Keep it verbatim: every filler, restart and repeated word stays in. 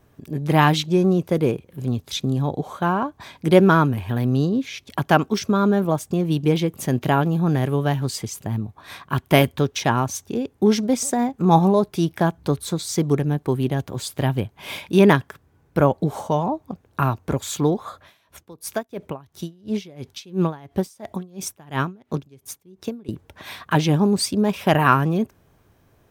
dráždění tedy vnitřního ucha, kde máme hlemýšť a tam už máme vlastně výběžek centrálního nervového systému. A této části už by se mohlo týkat to, co si budeme povídat o stravě. Jinak pro ucho a pro sluch v podstatě platí, že čím lépe se o něj staráme od dětství, tím líp. A že ho musíme chránit